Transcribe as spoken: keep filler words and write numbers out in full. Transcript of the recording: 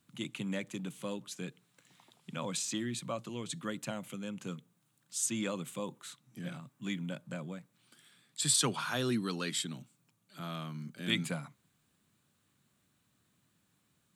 get connected to folks that, you know, are serious about the Lord. It's a great time for them to see other folks. Yeah, uh, lead them that, that way. It's just so highly relational. Um, and Big time.